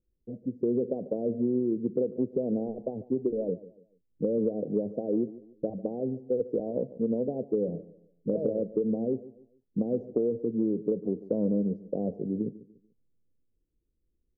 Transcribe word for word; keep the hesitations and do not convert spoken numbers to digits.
que seja capaz de, de proporcionar a partir dela. Né? Já, já sair da base espacial e não da Terra, né? É. Para ter mais, mais força de propulsão, né, no espaço.